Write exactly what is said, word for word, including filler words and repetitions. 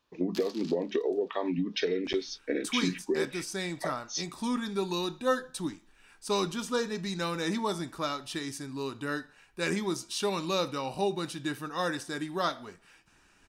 who doesn't want to overcome new challenges and tweets achieve at the same time, heights. Including the Lil Durk tweet. So just letting it be known that he wasn't clout chasing Lil Durk, that he was showing love to a whole bunch of different artists that he rocked with.